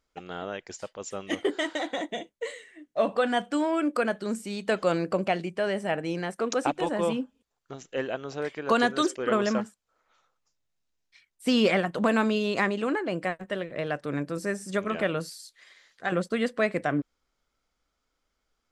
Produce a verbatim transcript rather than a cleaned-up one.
nada de qué está pasando. O con atún, con atuncito, con, con caldito de sardinas, con ¿A cositas poco? así. No, s- el- ah, no sabía que el Con atún les atún sin podría gustar. problemas. Sí, el atún. Bueno, a mi, a mi Luna le encanta el, el atún, entonces yo creo que a Ya. los, a los tuyos puede que también.